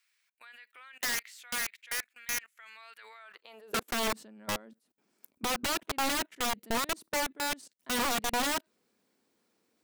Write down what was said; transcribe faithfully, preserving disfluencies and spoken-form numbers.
when the Klondike strike dragged men from all the world into the frozen north. But Buck did not read the newspapers, and he did not